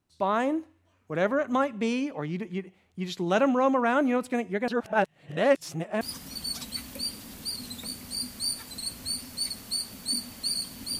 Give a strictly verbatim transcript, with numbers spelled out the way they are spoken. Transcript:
spine, whatever it might be, or you you, you just let them roam around, you know it's going to, you're going to